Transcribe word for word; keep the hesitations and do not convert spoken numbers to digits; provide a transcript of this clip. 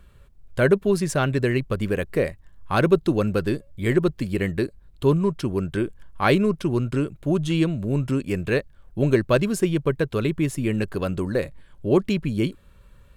தடுப்பூசி சான்றிதழைப் பதிவிறக்க, அறுபத்து ஒன்பது எழுபத்து இரண்டு தொண்ணூற்று ஒன்று ஐநூற்று ஒன்று பூஜ்யம் மூன்று என்ற உங்கள் பதிவு செய்யப்பட்ட தொலைபேசி எண்ணுக்கு வந்துள்ள ஓடிபிஐ